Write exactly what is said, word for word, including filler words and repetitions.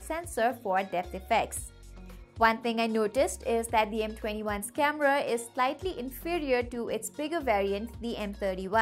sensor for depth effects. One thing I noticed is that the M twenty-one's camera is slightly inferior to its bigger variant, the M thirty-one.